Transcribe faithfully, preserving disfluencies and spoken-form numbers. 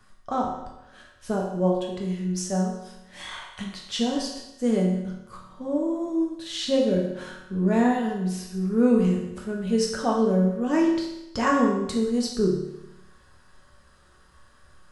up, thought Walter to himself, and just then a cold shiver ran through him from his collar right down to his boot.